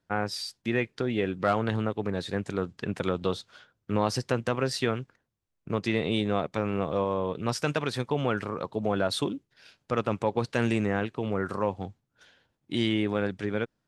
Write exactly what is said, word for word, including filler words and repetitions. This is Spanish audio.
más directo y el brown es una combinación entre los, entre los dos. No haces tanta presión, no tiene, y no, pero no, no hace tanta presión como el, ro- como el azul, pero tampoco es tan lineal como el rojo. Y bueno, el primero.